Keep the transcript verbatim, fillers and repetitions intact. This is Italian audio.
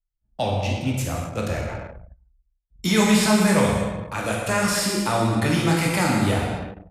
oggi iniziamo da terra. Io vi salverò, adattarsi a un clima che cambia.